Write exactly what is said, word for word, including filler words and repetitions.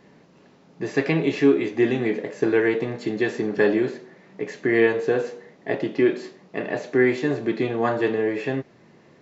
The second issue is dealing with accelerating changes in values, experiences, attitudes and aspirations between one generation